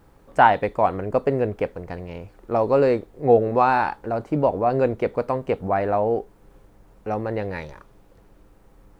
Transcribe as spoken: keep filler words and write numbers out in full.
จ่ายไปก่อนมันก็เป็นเงินเก็บเหมือนกันไงเราก็เลยงงว่าแล้วที่บอกว่าเงินเก็บก็ต้องเก็บไว้แล้วแล้วมันยังไงอ่ะ